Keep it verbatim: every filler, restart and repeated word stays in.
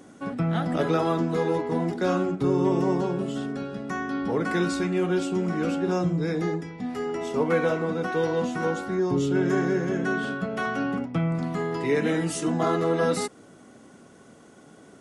aclamándolo con cantos, porque el Señor es un Dios grande, soberano de todos los dioses, tiene en su mano las